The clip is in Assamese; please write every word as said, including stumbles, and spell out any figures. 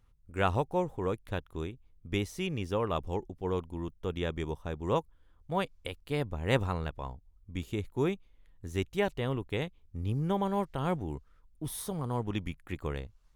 গ্ৰাহকৰ সুৰক্ষাতকৈ বেছি নিজৰ লাভৰ ওপৰত গুৰুত্ব দিয়া ব্যৱসায়বোৰক মই একেবাৰে ভাল নাপাওঁ, বিশেষকৈ যেতিয়া তেওঁলোকে নিম্ন মানৰ তাঁৰবোৰ উচ্চ মানৰ বুলি বিক্ৰী কৰে।